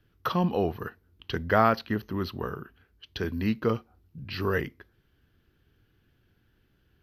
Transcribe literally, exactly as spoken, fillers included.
come over to God's Gift Through His Word, Tanika Drake.